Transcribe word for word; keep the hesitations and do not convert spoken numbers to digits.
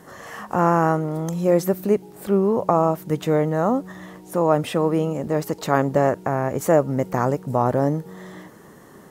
Um, here's the flip through of the journal. So I'm showing there's a charm that uh, it's a metallic button.